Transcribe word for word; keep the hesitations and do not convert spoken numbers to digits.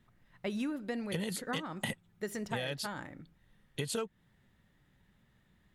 Uh, you have been with Trump it, this entire yeah, it's, time. It's okay.